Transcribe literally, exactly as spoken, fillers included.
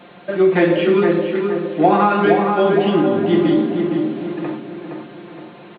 You can choose one hundred fourteen D B.